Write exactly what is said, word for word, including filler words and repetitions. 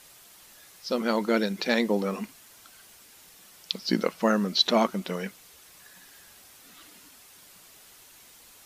somehow got entangled in them. Let's see, the fireman's talking to him.